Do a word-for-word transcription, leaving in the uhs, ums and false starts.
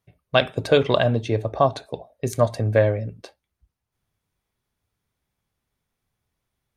like the total energy of a particle, is not invariant.